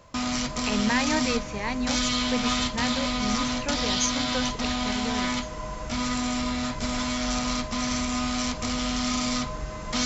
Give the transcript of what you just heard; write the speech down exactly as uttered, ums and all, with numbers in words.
En mayo de ese año fue designado ministro de Asuntos Exteriores.